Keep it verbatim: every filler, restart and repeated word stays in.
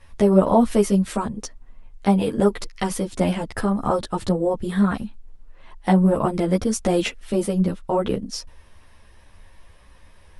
They were all facing front, and it looked as if they had come out of the wall behind, and were on the little stage facing the audience.